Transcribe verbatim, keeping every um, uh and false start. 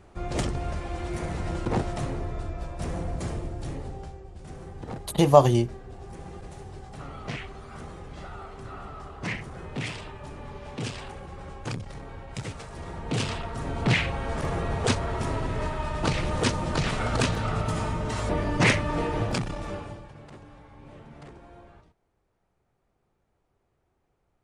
Très varié.